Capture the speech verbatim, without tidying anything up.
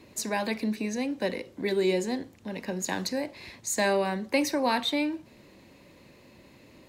It's rather confusing, but it really isn't when it comes down to it. So um, thanks for watching.